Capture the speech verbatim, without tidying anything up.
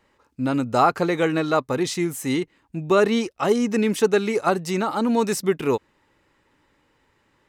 ನನ್ ದಾಖಲೆಗಳ್ನೆಲ್ಲ ಪರಿಶೀಲ್ಸಿ ಬರೀ ಐದ್ ನಿಮಿಷ್ದಲ್ಲಿ ಅರ್ಜಿನ ಅನುಮೋದಿಸ್ಬಿಟ್ರು!